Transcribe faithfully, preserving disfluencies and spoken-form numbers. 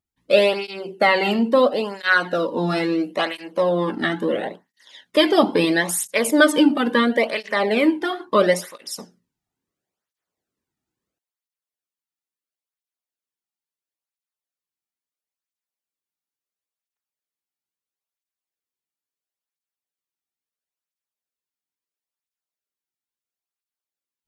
El talento innato o el talento natural. ¿Qué tú opinas? ¿Es más importante el talento o el esfuerzo?